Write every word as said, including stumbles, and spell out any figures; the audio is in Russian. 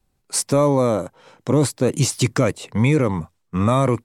стала просто истекать миром на руки